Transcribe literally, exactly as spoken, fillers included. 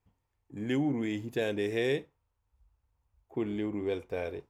lewru e hitande he ko lewru weltare